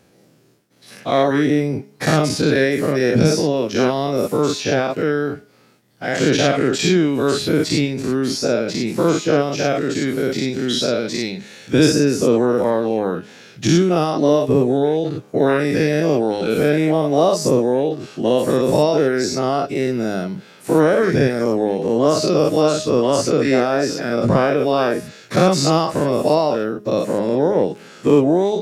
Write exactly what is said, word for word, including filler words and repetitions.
Our reading comes today from the Epistle of John, the first chapter, actually chapter two, verse fifteen through seventeen. First John chapter two, fifteen through seventeen. This is the word of our Lord. Do not love the world or anything in the world. If anyone loves the world, love for the Father is not in them. For everything in the world, the lust of the flesh, the lust of the eyes, and the pride of life, comes not from the Father, but from the world. The world